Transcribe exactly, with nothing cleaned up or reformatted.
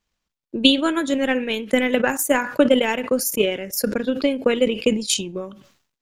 Vivono generalmente nelle basse acque delle aree costiere, soprattutto in quelle ricche di cibo.